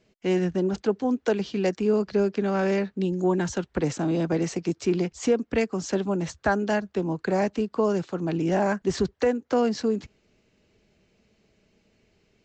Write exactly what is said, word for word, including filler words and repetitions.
Eh, desde nuestro punto legislativo creo que no va a haber ninguna sorpresa. A mí me parece que Chile siempre conserva un estándar democrático, de formalidad, de sustento en su